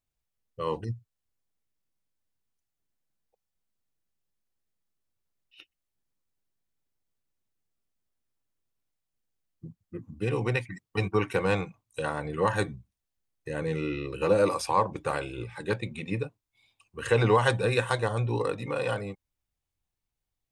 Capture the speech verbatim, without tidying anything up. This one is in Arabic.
اه. بيني وبينك اليومين دول كمان يعني الواحد، يعني الغلاء الاسعار بتاع الحاجات الجديده بيخلي الواحد اي حاجه عنده قديمه يعني.